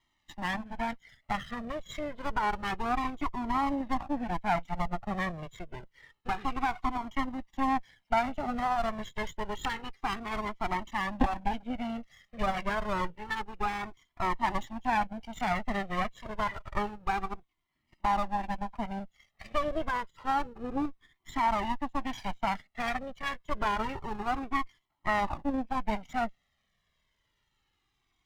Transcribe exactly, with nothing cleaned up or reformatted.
من بودن و همه چیز رو بر مدارن که اونا روز خوبی رو تجربه بکنن میچیدیم و خیلی وقتا ممکن بود که برای اینکه اونا آرامش داشته باشن یک صحنه رو مثلا چند بار بگیریم یا اگر راضی نبودن تلاش میکردیم که شرایط رضایتش رو برآورده بکنیم. خیلی وقتها گروه شرایط خودش رو سخت‌تر میکرد که برای اونها روز خوب و دلچسب